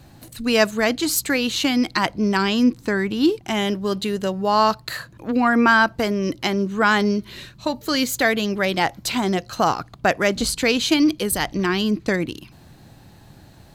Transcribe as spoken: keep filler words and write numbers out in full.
We have registration at nine thirty, and we'll do the walk, warm up, and, and run, hopefully starting right at ten o'clock. But registration is at nine thirty.